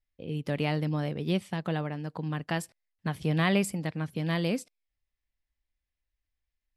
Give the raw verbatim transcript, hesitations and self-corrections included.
editorial de moda y belleza, colaborando con marcas nacionales e internacionales.